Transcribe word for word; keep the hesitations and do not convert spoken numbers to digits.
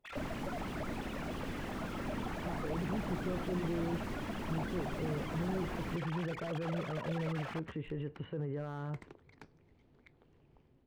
Není zakázaný, ale ani nemůžu křičet, že to se nedělá.